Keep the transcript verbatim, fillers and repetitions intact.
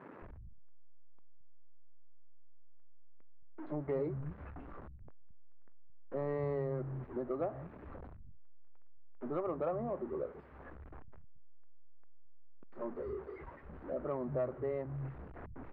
Ok. Eh, ¿me toca? ¿Me toca preguntar a mí o te toca? Ok, ok. Voy a preguntarte